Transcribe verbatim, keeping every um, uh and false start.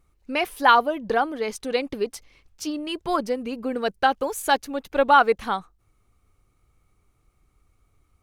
ਮੈਂ flower drum restaurant ਵਿੱਚ ਚੀਨੀ ਭੋਜਨ ਦੀ ਗੁਣਵੱਤਾ ਤੋਂ ਸੱਚਮੁੱਚ ਪ੍ਰਭਾਵਿਤ ਹਾਂ।